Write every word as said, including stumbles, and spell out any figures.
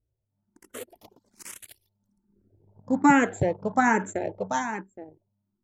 Купаться, купаться, купаться.